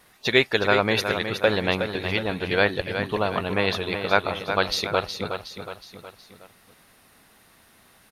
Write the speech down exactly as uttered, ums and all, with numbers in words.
See kõik oli väga meisterlikult välja mängitud ja hiljem tuli välja, et mu tulevane mees oli ikka väga seda valssi kartnud.